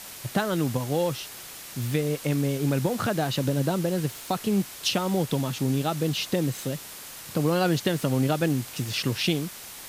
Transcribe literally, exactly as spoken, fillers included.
נתן לנו בראש, והם עם אלבום חדש, הבן אדם בין איזה פאקינג תשע מאות או משהו, הוא נראה בין שתים עשרה, טוב, הוא לא נראה בין שתים עשרה, אבל הוא נראה בין כזה שלושים,